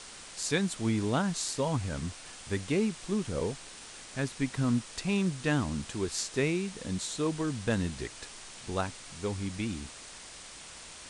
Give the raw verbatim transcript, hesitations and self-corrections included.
Since we last saw him, the gay Pluto has become tamed down to a staid and sober Benedict, black though he be.